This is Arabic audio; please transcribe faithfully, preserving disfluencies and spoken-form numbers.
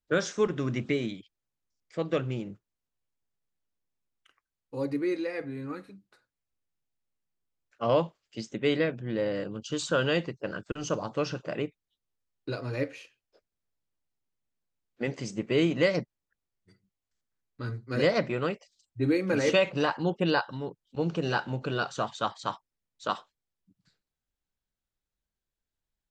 راشفورد وديباي، تفضل مين؟ هو ديبي لاعب لليونايتد؟ اه كيس ديباي لعب لمانشستر يونايتد كان ألفين وسبعتاشر تقريبا. لا، ما لعبش. ممفيس ديباي لعب ما, ما لعب. لعب يونايتد. ديبي ما مش فاكر، لعبش. لا ممكن، لا م- ممكن لا ممكن لا صح صح صح صح.